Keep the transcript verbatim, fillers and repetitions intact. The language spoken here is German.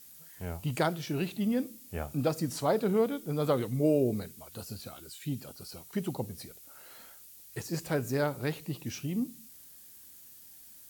Ja. Gigantische Richtlinien. Ja. Und das ist die zweite Hürde. Und dann sage ich, Moment mal, das ist ja alles viel, das ist ja viel zu kompliziert. Es ist halt sehr rechtlich geschrieben.